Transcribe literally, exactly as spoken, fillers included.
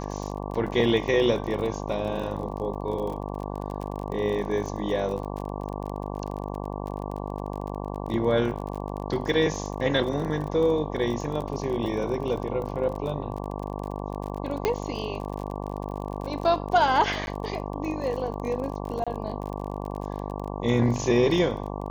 porque el eje de la Tierra está un poco eh, desviado. Igual, ¿tú crees, en algún momento creíste en la posibilidad de que la Tierra fuera plana? Creo que sí. Mi papá dice la Tierra es plana. ¿En serio?